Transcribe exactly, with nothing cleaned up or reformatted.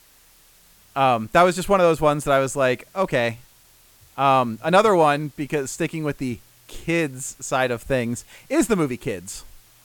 Um, that was just one of those ones that I was like, okay. Um, another one, because sticking with the kids side of things, is the movie Kids.